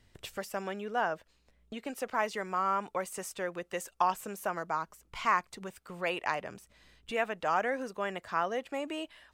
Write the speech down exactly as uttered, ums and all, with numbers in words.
for someone you love. You can surprise your mom or sister with this awesome summer box packed with great items. Do you have a daughter who's going to college maybe?